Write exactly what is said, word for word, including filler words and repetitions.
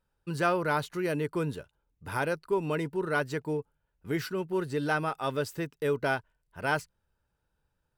लमजाओ राष्ट्रिय निकुञ्ज भारतको मणिपुर राज्यको विष्णुपुर जिल्लामा अवस्थित एउटा राष्ट्रिय निकुञ्ज हो।